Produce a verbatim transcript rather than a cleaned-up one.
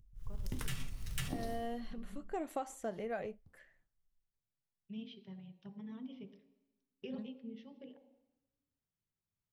أه بفكر افصل، ايه رأيك؟ ماشي تمام. طب ما انا عندي فكرة. ايه مم. رأيك نشوف ال...